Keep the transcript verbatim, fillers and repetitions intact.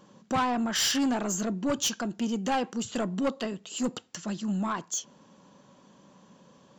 Тупая машина, разработчикам передай, пусть работают, ёб твою мать.